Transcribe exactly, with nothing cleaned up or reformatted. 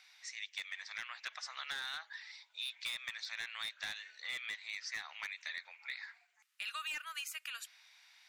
Es decir, que en Venezuela no está pasando nada y que en Venezuela no hay tal emergencia humanitaria compleja. El gobierno dice que los